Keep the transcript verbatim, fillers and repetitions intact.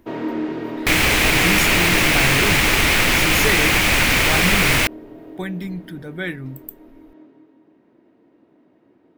This is my room, she said, warmingly, pointing to the bedroom.